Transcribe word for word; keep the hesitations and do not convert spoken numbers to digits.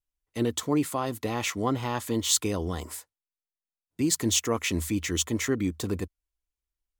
and a twenty-five to one half inch scale length. These construction features contribute to the